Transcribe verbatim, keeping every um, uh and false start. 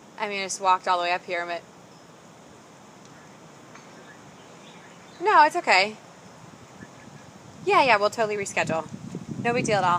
I mean, I just walked all the way up here, but... No, it's okay. Yeah, yeah, we'll totally reschedule. No big deal at all.